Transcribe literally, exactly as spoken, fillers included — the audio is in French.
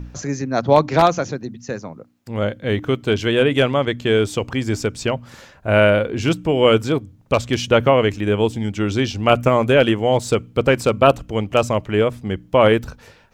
séries éliminatoires grâce à ce début de saison-là. Oui, écoute, je vais y aller également avec euh, surprise-déception. Euh, juste pour euh, dire, parce que je suis d'accord avec les Devils du New Jersey, je m'attendais à les voir se, peut-être se battre pour une place en play-off, mais pas être